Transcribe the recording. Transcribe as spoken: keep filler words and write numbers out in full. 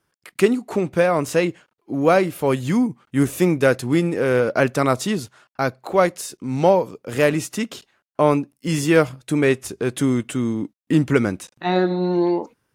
can you compare and say why for you you think that wind uh, alternatives are quite more realistic and easier to make uh, to to implement? Um,